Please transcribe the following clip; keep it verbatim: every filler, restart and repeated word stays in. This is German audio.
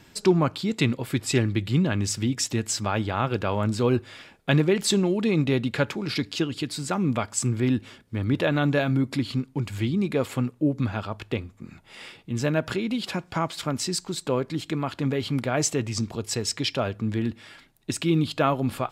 Das Dom markiert den offiziellen Beginn eines Wegs, der zwei Jahre dauern soll. Eine Weltsynode, in der die katholische Kirche zusammenwachsen will, mehr Miteinander ermöglichen und weniger von oben herab denken. In seiner Predigt hat Papst Franziskus deutlich gemacht, in welchem Geist er diesen Prozess gestalten will. Es gehe nicht darum,